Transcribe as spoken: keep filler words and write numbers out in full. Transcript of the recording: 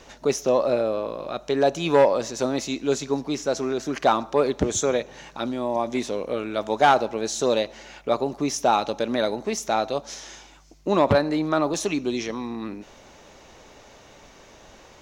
Questo eh, appellativo secondo me si, lo si conquista sul, sul campo. Il professore, a mio avviso, l'avvocato professore lo ha conquistato, per me l'ha conquistato. Uno prende in mano questo libro e dice